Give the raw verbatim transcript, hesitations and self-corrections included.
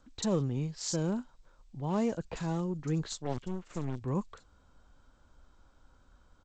"Tell me, sir, why a cow drinks water from a brook?"